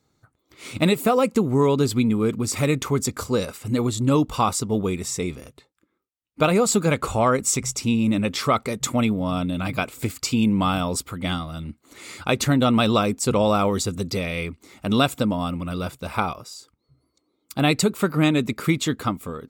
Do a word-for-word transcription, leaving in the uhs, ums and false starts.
And it felt like the world as we knew it was headed towards a cliff and there was no possible way to save it. But I also got a car at sixteen and a truck at twenty-one, and I got fifteen miles per gallon. I turned on my lights at all hours of the day and left them on when I left the house. And I took for granted the creature comforts